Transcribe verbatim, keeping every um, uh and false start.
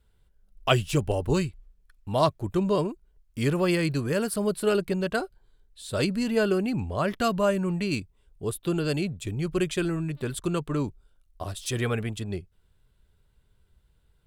అయ్యబాబోయ్! మా కుటుంబం ఇరవై ఐదు వేల సంవత్సరాల కిందట సైబీరియాలోని మాల్టా బాయ్ నుండి వస్తున్నదని జన్యు పరీక్షల నుండి తెలుసుకున్నప్పుడు ఆశ్చర్యమనిపించింది.